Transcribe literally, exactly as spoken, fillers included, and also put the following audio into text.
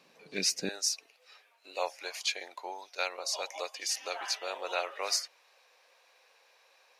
استنیسلاو لوشچنکو در وسط، لاتیسلا ویتمن و در راست